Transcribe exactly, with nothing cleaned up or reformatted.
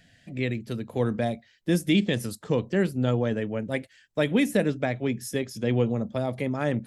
getting to the quarterback. This defense is cooked. There's no way they win. Like like we said, is back week six, they wouldn't win a playoff game. I am